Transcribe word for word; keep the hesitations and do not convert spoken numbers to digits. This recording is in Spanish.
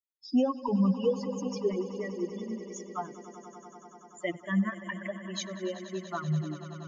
Surgió como diócesis la isla de Lindisfarne, cercana al castillo real de Bamburgh.